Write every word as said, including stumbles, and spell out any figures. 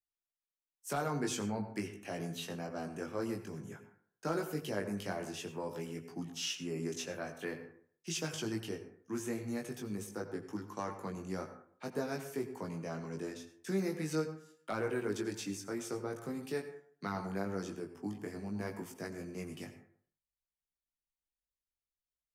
سلام به شما بهترین شنونده های دنیا. تا حالا فکر کردین که ارزش واقعی پول چیه یا چقدره؟ هیچ وقت شده که رو ذهنیتتون نسبت به پول کار کنین یا حداقل فکر کنین در موردش؟ تو این اپیزود قراره راجع به چیزهایی صحبت کنیم که معمولا راجع به پول بهمون نگفتن یا نمیگن.